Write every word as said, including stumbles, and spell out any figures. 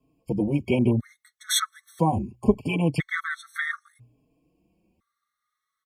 for the weekend or week. Do something fun. Cook dinner together as a family.